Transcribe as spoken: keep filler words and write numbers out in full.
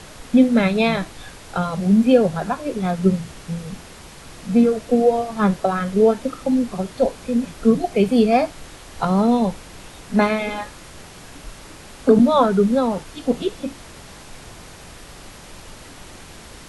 Nhưng mà nha, uh, bún riêu ở ngoài Bắc ấy là dùng um, riêu cua hoàn toàn luôn, chứ không có trộn thêm bất cứ một cái gì hết. Ồ, oh, mà đúng rồi, đúng rồi, chỉ một ít thịt